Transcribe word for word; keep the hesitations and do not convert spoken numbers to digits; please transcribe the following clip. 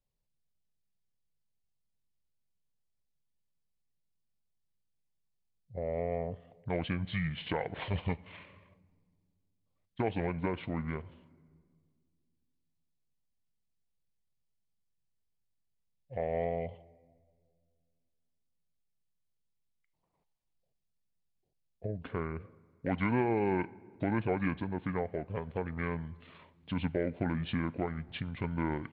哦，那我先记一下吧。叫什么？你再说一遍。哦，OK，我觉得《伯德小姐》真的非常好看，它里面就是包括了一些关于青春的